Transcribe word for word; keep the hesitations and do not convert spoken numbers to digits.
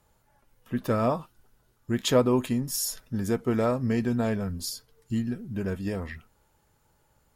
Plus tard, Richard Hawkins les appela Maiden Islands, îles de la Vierge.